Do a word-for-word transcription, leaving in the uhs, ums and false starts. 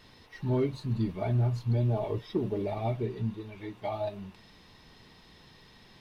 Schmolzen die Weihnachtsmänner aus Schokolade in den Regalen?